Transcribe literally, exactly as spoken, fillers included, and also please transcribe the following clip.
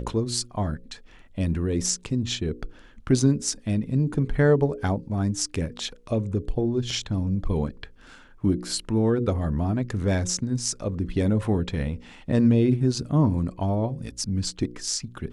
close art, and race kinship, presents an incomparable outline sketch of the Polish tone poet, who explored the harmonic vastness of the pianoforte and made his own all its mystic secrets.